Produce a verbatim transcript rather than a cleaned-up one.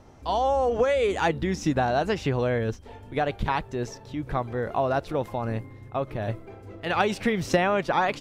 Oh, wait. I do see that. That's actually hilarious. We got a cactus, cucumber. Oh, that's real funny. Okay. An ice cream sandwich. I actually